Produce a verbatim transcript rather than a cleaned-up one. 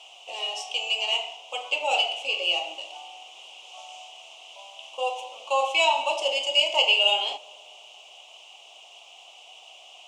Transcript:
സ്കിന്നിങ്ങനെ പൊട്ടി പോലെ ഫീൽ ചെയ്യാറുണ്ട്. കോഫി കോഫി ആകുമ്പോൾ ചെറിയ ചെറിയ തരികളാണ്.